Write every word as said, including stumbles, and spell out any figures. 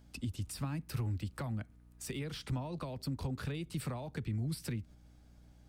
in die zweite Runde gegangen. Das erste Mal geht es um konkrete Fragen beim Austritt.